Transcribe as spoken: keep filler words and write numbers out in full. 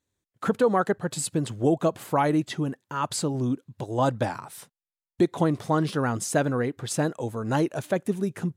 Crypto market participants woke up Friday to an absolute bloodbath. Bitcoin plunged around seven or eight percent overnight, effectively completely